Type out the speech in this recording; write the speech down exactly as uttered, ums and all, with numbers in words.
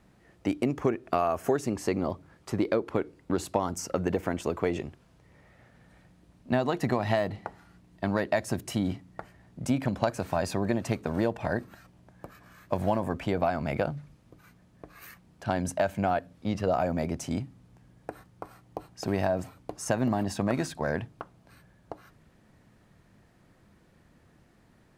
the input uh, forcing signal to the output response of the differential equation. Now I'd like to go ahead and write x of t decomplexify, so we're going to take the real part of one over p of I omega times f naught e to the I omega t. So we have seven minus omega squared